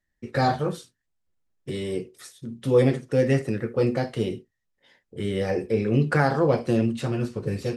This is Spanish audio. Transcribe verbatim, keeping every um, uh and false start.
de carros, eh, pues, tú obviamente tú debes tener en cuenta que eh, al- el- un carro va a tener mucha menos potencia